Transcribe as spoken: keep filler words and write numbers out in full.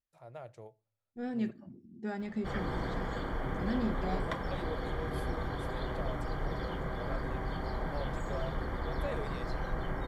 塔纳州。嗯，你可对啊，你也可以去试试，反正你的。我可以，我可以，我去寻找这个工作，然后完了可以，然后这个我再有一点想。